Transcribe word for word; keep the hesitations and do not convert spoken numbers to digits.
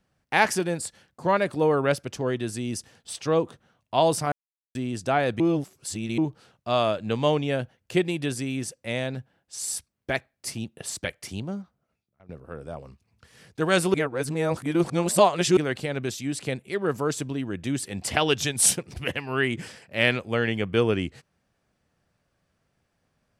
accidents, chronic lower respiratory disease, stroke, Alzheimer's disease, diabetes, C D, uh, pneumonia, kidney disease, and specte- spectema? I've never heard of that one. The resolution salt and sugar cannabis use can irreversibly reduce intelligence, memory, and learning ability.